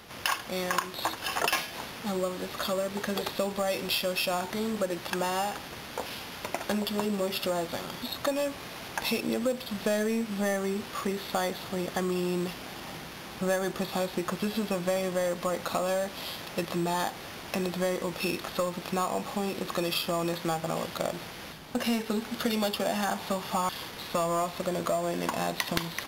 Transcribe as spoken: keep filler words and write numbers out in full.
and I love this color because it's so bright and so shocking, but it's matte and it's really moisturizing. I'm just gonna paint your lips very, very precisely. I mean, very precisely, because this is a very, very bright color. It's matte and it's very opaque, so if it's not on point, it's gonna show and it's not gonna look good. Okay, so this is pretty much what I have so far. So we're also gonna go in and add some